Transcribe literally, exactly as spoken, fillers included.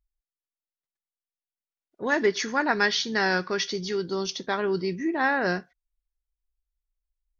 Ouais, ben tu vois la machine euh, quand je t'ai dit au- dont je t'ai parlé au début là, euh,